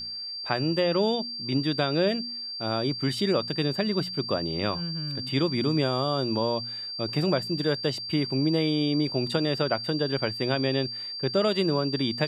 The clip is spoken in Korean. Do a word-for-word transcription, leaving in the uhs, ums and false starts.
반대로 민주당은 어, 이 불씨를 어떻게든 살리고 싶을 거 아니에요. 그러니까 뒤로 미루면 뭐 어, 계속 말씀드렸다시피 국민의힘이 공천에서 낙천자들 발생하면은 그 떨어진 의원들이 이탈